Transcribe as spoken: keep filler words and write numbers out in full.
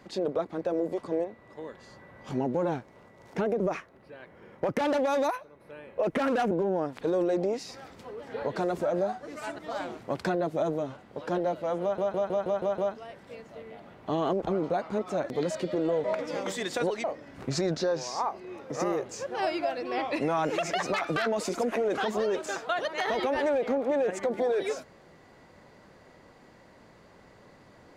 Watching the Black Panther movie coming? Of course. Oh, my brother. Can't get back. Exactly. Wakanda forever? That's what I'm saying. Wakanda for good one. Hello, ladies. Wakanda forever? Wakanda forever. Wakanda forever. Uh, I'm, I'm Black Panther, but let's keep it low. You see the chest? You see the chest? You see it? What the hell you got in there? No, it's, it's not. Vamos, come feel it. Come feel it. Come, come feel it. Come feel it. Come feel it.